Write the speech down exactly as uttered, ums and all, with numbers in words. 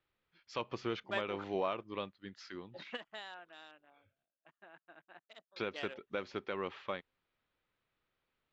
Só para saberes como Vai era morrer. voar durante vinte segundos. Não, não, não. Eu não Deve ser, quero. deve ser terrifying.